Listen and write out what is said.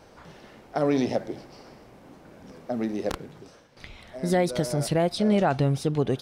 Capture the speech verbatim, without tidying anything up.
I'm really happy. I'm really happy. Zaista sam srećan i radujem se budućnosti.